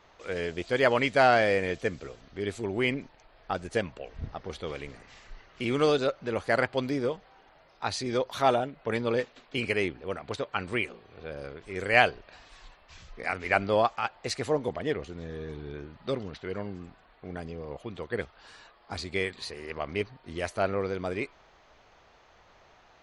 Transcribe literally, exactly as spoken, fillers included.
Eh, victoria bonita en el templo. Beautiful win at the temple, ha puesto Bellingham. Y uno de los que ha respondido ha sido Haaland, poniéndole increíble. Bueno, ha puesto unreal, o sea, irreal. Admirando a, a... Es que fueron compañeros en el Dortmund, estuvieron un año juntos, creo. Así que se llevan bien. Y ya están los del Madrid